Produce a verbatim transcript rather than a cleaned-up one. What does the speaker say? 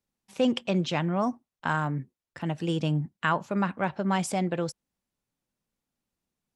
think in general, um, kind of leading out from rapamycin, but also